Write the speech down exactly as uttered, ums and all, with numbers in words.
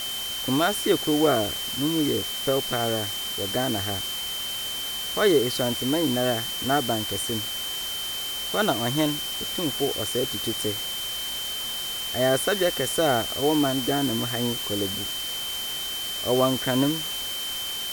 Kumasi ekurow a no mu yɛ fɛw paara wɔ Ghana ha. Hɔ yɛ esuanteman nyinara n'aban kɛse no. Hɔ na ɔhen Otumfo Osei Tutu tse. Ayaresabea kɛse a ɔwɔ man Ghana mu ha nye Korle Bu. Ɔwɔ nkranam.